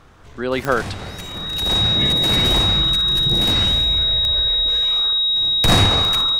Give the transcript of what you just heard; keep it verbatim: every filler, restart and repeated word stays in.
really hurt.